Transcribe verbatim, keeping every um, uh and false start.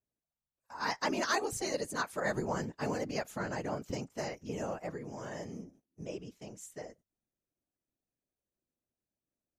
I, I mean, I will say that it's not for everyone. I want to be upfront. I don't think that, you know, everyone maybe thinks that